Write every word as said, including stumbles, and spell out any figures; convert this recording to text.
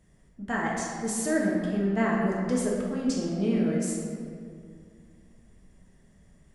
But the servant came back with disappointing news.